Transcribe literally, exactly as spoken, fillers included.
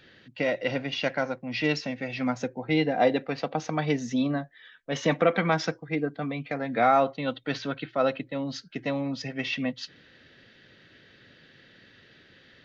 que é revestir a casa com gesso ao invés de massa corrida, aí depois só passa uma resina, mas tem a própria massa corrida também, que é legal. Tem outra pessoa que fala que tem uns, que tem uns revestimentos